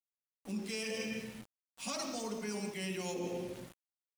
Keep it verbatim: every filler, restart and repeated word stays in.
उनके हर मोड़ पे उनके जो